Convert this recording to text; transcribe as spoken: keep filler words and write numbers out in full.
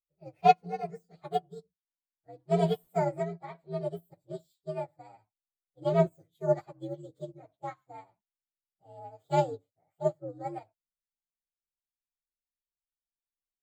خايف ان انا ادوس في الحاجات دي، وان انا لسه زي ما انت عارف ان انا لسه فريش كده، ف ان انا امسك شغل حد يقول لي كلمه بتاع، ف خايف خايف من الملل.